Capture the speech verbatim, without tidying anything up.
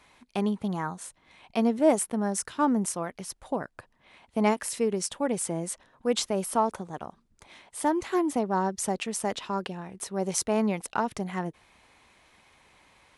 anything else, and of this the most common sort is pork. The next food is tortoises, which they salt a little. Sometimes they rob such or such hog yards, where the Spaniards often have a